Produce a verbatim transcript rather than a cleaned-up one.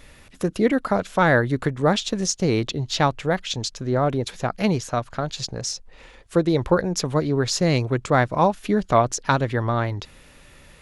If the theater caught fire, you could rush to the stage and shout directions to the audience without any self-consciousness, for the importance of what you were saying would drive all fear thoughts out of your mind.